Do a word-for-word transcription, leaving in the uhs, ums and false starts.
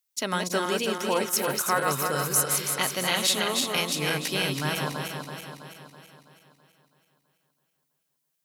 among the leading ports for cargo flows at the national and European level.